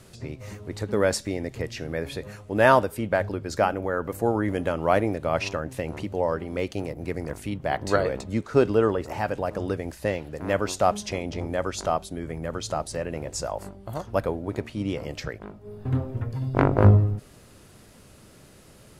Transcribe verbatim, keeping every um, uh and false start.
We took the recipe in the kitchen, we made the recipe. Well, now the feedback loop has gotten to where before we're even done writing the gosh darn thing, people are already making it and giving their feedback to right. it. You could literally have it like a living thing that never stops changing, never stops moving, never stops editing itself. Uh-huh. Like a Wikipedia entry.